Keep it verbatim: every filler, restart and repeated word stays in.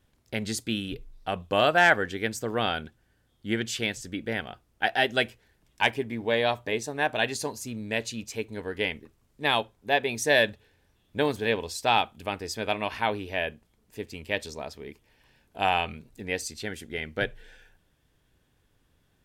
and just be above average against the run, you have a chance to beat Bama. I, I like I could be way off base on that, but I just don't see Mechie taking over a game. Now, that being said, no one's been able to stop Devontae Smith. I don't know how he had fifteen catches last week um, in the S E C championship game, but